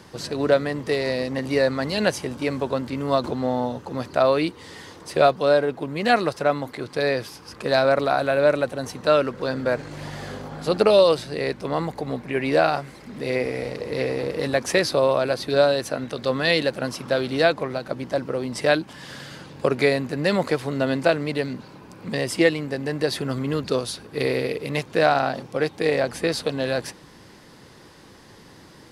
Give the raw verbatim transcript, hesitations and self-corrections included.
Seguramente en el día de mañana, si el tiempo continúa como, como está hoy, se va a poder culminar los tramos que ustedes, que al haberla, al haberla transitado, lo pueden ver. Nosotros eh, tomamos como prioridad eh, eh, el acceso a la ciudad de Santo Tomé y la transitabilidad con la capital provincial, porque entendemos que es fundamental. Miren, me decía el intendente hace unos minutos, eh, en esta, por este acceso, en el acceso